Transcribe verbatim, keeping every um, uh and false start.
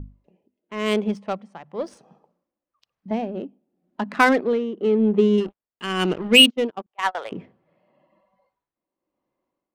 and his twelve disciples, they are currently in the um, region of Galilee.